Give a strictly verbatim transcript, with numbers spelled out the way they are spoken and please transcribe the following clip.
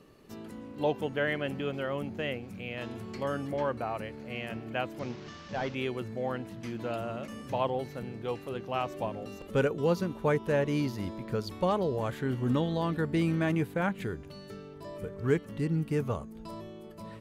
local dairymen doing their own thing and learned more about it. And that's when the idea was born to do the bottles and go for the glass bottles. But it wasn't quite that easy because bottle washers were no longer being manufactured. But Rick didn't give up.